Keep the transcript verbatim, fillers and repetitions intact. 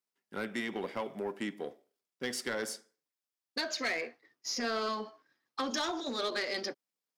and I'd be able to help more people. Thanks, guys. That's right. So I'll delve a little bit into